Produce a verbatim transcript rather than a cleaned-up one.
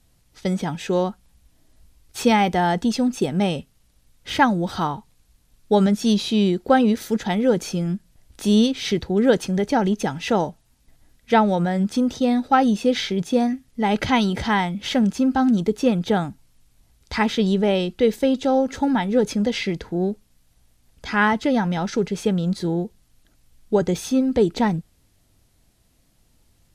分享说：亲爱的弟兄姐妹，上午好，我们继续关于福传热情及使徒热情的教理讲授。让我们今天花一些时间来看一看圣金邦尼的见证。他是一位对非洲充满热情的使徒。他这样描述这些民族：我的心被占。